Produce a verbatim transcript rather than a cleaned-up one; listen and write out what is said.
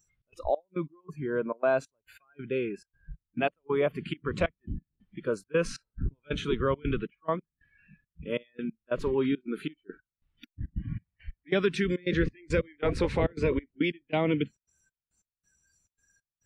That's all new growth here in the last like five days. And that's what we have to keep protected, because this will eventually grow into the trunk, and that's what we'll use in the future. The other two major things that we've done so far is that we've weeded down in between